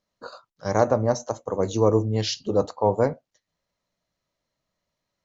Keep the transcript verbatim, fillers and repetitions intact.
Rada Miasta wprowadziła również dodatkowe